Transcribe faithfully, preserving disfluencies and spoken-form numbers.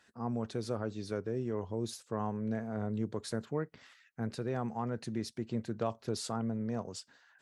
I'm Morteza Hajizadeh, your host from uh, New Books Network, and today I'm honored to be speaking to Doctor Simon Mills.